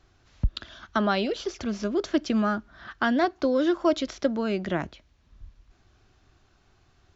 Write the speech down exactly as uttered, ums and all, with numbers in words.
а мою сестру зовут фатима, она тоже хочет с тобой играть